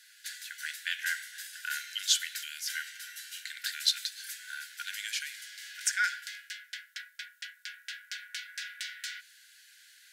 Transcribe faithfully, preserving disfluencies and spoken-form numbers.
your main bedroom, um, ensuite bathroom, walk-in closet. Uh, but let me go show you. Let's go.